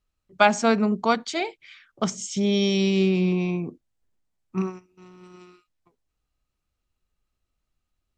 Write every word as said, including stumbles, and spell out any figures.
paso en un coche o si mm,